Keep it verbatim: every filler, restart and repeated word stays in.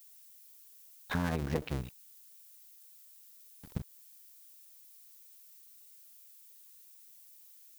हाँ एग्जैक्टली।